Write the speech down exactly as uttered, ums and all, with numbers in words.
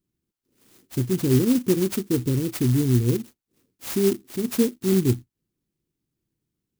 Și atunci ia operație cu operație din log și face undo.